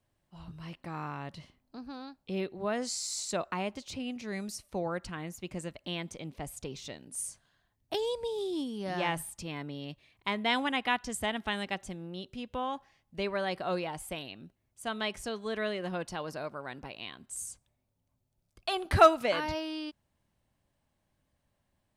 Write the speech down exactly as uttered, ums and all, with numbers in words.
Oh my God. Mm-hmm. It was so, I had to change rooms four times because of ant infestations. Amy. Yes, Tammy. And then when I got to set and finally got to meet people, they were like, oh yeah, same. So I'm like, so literally the hotel was overrun by ants. In COVID. I...